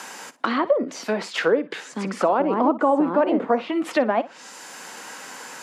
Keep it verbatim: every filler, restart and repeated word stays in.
I haven't. First trip. It's exciting. Oh, God, we've got impressions to make.